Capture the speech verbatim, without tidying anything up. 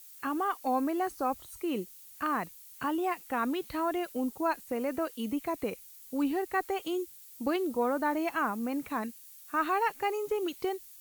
ᱟᱢᱟᱜ ᱚᱢᱮᱞᱟ soft skill ᱟᱨ ᱟᱞᱮᱭᱟᱜ ᱠᱟᱹᱢᱤ ᱴᱷᱟᱶ ᱨᱮ ᱩᱱᱠᱩᱣᱟᱜ ᱥᱮᱞᱮᱫᱚᱜ ᱤᱫᱤ ᱠᱟᱛᱮ ᱩᱭᱦᱟᱹᱨ ᱠᱟᱛᱮ ᱤᱧ ᱵᱟᱹᱧ ᱜᱚᱲᱚ ᱫᱟᱲᱮᱭᱟᱜᱼᱟ ᱢᱮᱱᱠᱷᱟᱱ ᱦᱟᱦᱟᱲᱟᱜ ᱠᱟᱹᱱᱟᱹᱧ ᱡᱮ ᱢᱤᱫᱴᱟᱝ